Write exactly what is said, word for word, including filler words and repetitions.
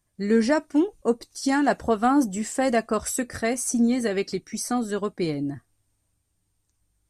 Le Japon obtient la province du fait d'accords secrets signés avec les puissances européennes.